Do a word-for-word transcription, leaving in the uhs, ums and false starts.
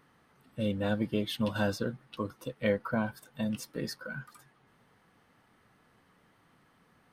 A navigational hazard both to aircraft and spacecraft.